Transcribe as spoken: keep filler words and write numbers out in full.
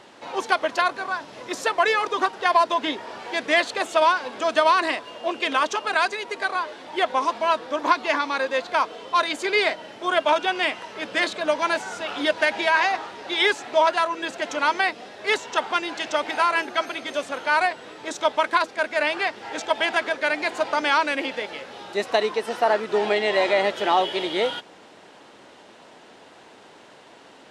उसका प्रचार कर रहा है। इससे बड़ी और दुखद क्या बात होगी कि देश के जो जवान हैं उनकी लाशों पर राजनीति कर रहा है। ये बहुत बड़ा दुर्भाग्य है हमारे देश का, और इसीलिए पूरे बहुजन ने, इस देश के लोगों ने ये तय किया है कि इस दो हज़ार उन्नीस के चुनाव में इस छप्पन इंची चौकीदार एंड कंपनी की जो सरकार है इसको बर्खास्त करके रहेंगे, इसको बेदखल करेंगे, सत्ता में आने नहीं देंगे। जिस तरीके से सर अभी दो महीने रह गए हैं चुनाव के लिए,